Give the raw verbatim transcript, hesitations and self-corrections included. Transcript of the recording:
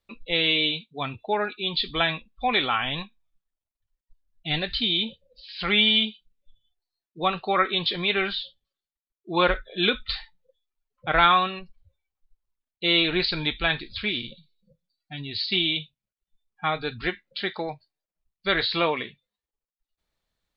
a one quarter inch blank polyline and a T, three one quarter inch emitters were looped around a recently planted tree, and you see how the drip trickle very slowly.